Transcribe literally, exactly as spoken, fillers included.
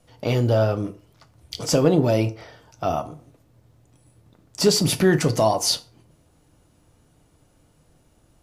And um, so anyway, um, just some spiritual thoughts.